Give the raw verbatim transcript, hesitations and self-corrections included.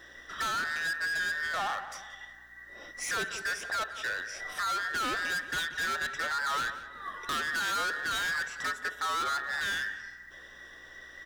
Not such the sculptures found in the Unitarian, and their names testify